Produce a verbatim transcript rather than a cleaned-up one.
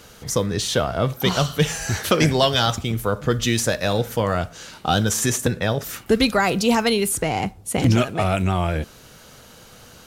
on this show. I've been, I've been, I've been long asking for a producer elf or a, uh, an assistant elf. That'd be great. Do you have any to spare, Santa? No, uh, no.